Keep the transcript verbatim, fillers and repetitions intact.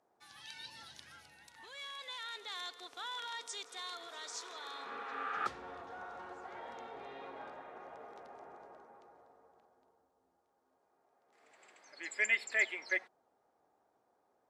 Have you finished taking pictures?